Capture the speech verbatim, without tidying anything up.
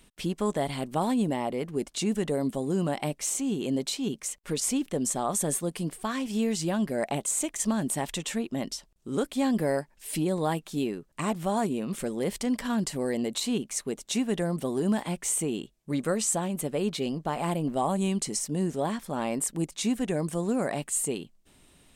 People that had volume added with Juvederm Voluma X C in the cheeks perceived themselves as looking five years younger at six months after treatment. Look younger, feel like you. Add volume for lift and contour in the cheeks with Juvederm Voluma X C. Reverse signs of aging by adding volume to smooth laugh lines with Juvederm Volure X C.